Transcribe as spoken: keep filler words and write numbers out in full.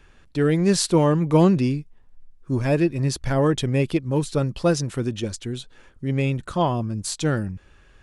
During this storm, Gondi, who had it in his power to make it most unpleasant for the jesters, remained calm and stern.